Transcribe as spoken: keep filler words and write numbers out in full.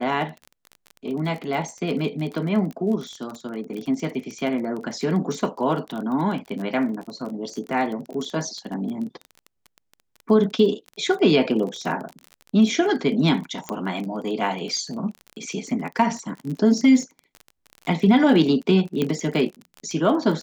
dar una clase, me, me tomé un curso sobre inteligencia artificial en la educación, un curso corto, ¿no? Este, no era una cosa universitaria, un curso de asesoramiento. Porque yo veía que lo usaban y yo no tenía mucha forma de moderar eso, y si es en la casa. Entonces, al final lo habilité y empecé, ok, si lo vamos a